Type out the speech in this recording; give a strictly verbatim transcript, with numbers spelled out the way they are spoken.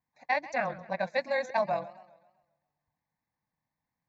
Head down like a fiddler's elbow.